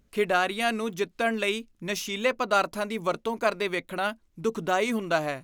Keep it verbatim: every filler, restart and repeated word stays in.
ਖਿਡਾਰੀਆਂ ਨੂੰ ਜਿੱਤਣ ਲਈ ਨਸ਼ੀਲੇ ਪਦਾਰਥਾਂ ਦੀ ਵਰਤੋਂ ਕਰਦੇ ਵੇਖਣਾ ਦੁਖਦਾਈ ਹੁੰਦਾ ਹੈ।